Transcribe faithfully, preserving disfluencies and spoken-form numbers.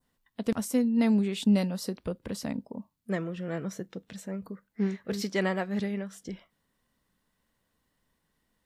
A ty asi nemůžeš nenosit podprsenku. Nemůžu nenosit podprsenku. Hmm. Určitě ne na veřejnosti.